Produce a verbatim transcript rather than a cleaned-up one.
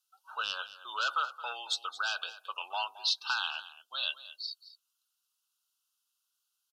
where whoever holds the rabbit for the longest time wins.